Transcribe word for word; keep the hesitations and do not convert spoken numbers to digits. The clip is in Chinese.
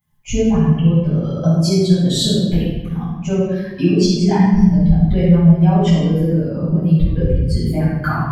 缺乏很多的呃监测的设备，好，就尤其是安藤的团队，他们要求的这个混凝土的品质非常高。